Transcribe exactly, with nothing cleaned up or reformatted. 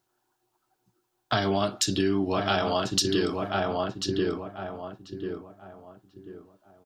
I want to do what I want to do, what I want to do, what I want to do, what I want to do, what I want to do.